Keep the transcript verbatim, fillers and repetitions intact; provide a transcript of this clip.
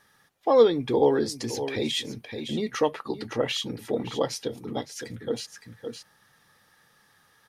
Following Dora's dissipation, a new tropical depression formed west of the Mexican coast.